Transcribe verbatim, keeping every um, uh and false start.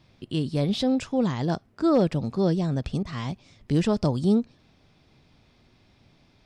也延伸出来了各种各样的平台，比如说抖音。